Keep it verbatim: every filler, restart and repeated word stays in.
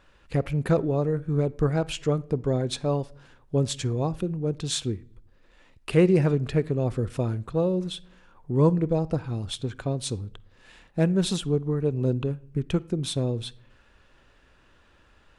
Captain Cutwater, who had perhaps drunk the bride's health once too often, went to sleep. Katie, having taken off her fine clothes, roamed about the house disconsolate, and Missus Woodward and Linda betook themselves